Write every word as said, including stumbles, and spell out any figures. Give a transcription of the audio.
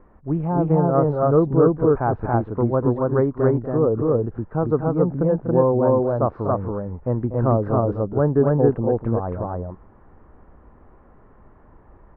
We have we in have us in us nobler capacities for what is great and good, good because, because of the infinite woe and, and suffering, suffering, and because, and because of the splendid ultimate, ultimate triumph. triumph.